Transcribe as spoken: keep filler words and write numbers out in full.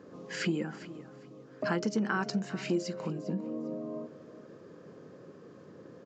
vier. Haltet den Atem für vier Sekunden.